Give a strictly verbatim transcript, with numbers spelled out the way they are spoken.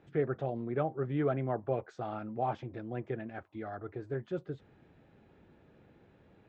newspaper told them, we don't review any more books on Washington, Lincoln, and F D R because they're just as